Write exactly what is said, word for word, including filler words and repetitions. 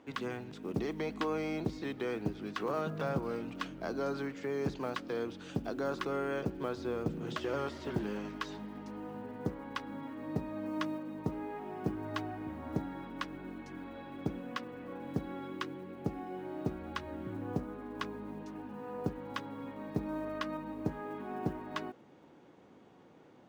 Could they be coincidence with what I went? I gotta retrace my steps, I gotta correct myself, it's just too late.